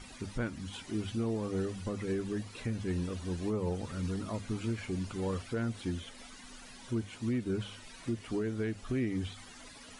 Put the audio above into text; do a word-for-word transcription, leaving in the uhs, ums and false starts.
Repentance is no other but a recanting of the will and an opposition to our fancies, which lead us which way they please,